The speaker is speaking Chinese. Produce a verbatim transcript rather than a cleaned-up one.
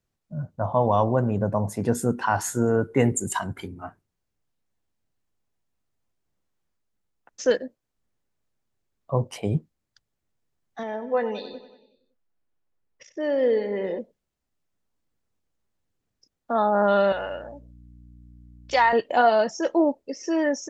嗯，然后我要问你的东西就是它是电子产品吗？是。OK。嗯，问你是呃家呃是物是是